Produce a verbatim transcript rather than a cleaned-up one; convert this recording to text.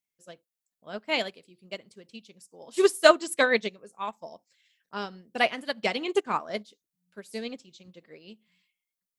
was like, well, okay, like if you can get into a teaching school. She was so discouraging. It was awful. Um, but I ended up getting into college, pursuing a teaching degree.